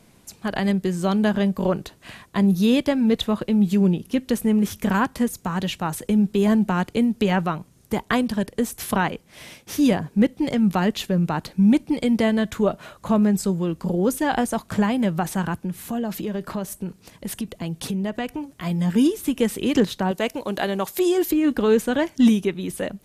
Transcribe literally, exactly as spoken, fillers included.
Hat einen besonderen Grund. An jedem Mittwoch im Juni gibt es nämlich gratis Badespaß im Bärenbad in Bärwang. Der Eintritt ist frei. Hier, mitten im Waldschwimmbad, mitten in der Natur, kommen sowohl große als auch kleine Wasserratten voll auf ihre Kosten. Es gibt ein Kinderbecken, ein riesiges Edelstahlbecken und eine noch viel, viel größere Liegewiese.